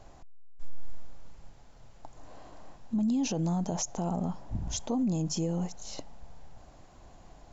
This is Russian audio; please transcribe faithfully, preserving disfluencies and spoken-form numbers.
мне жена достала что мне делать